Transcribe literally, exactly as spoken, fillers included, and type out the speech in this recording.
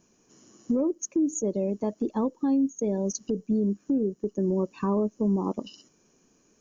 Rothe considered that the Alpine sails would be improved with a more powerful model.